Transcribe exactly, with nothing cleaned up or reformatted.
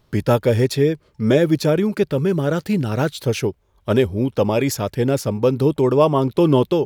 પિતા કહે છે, મેં વિચાર્યું કે તમે મારાથી નારાજ થશો અને હું તમારી સાથેના સંબંધો તોડવા માંગતો નહોતો.